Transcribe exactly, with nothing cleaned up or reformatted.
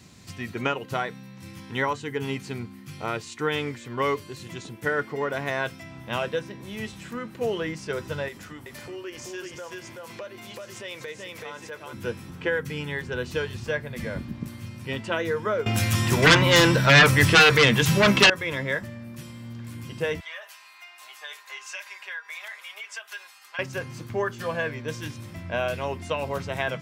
It's the, the metal type. And you're also going to need some uh, string, some rope. This is just some paracord I had. Now it doesn't use true pulleys, so it's not a true pulley system, system but it uses the same basic, same basic concept with the carabiners that I showed you a second ago. You're going to tie your rope to one end of your carabiner, just one carabiner here. You take it, you take a second carabiner, and you need something nice that supports real heavy. This is uh, an old sawhorse I had a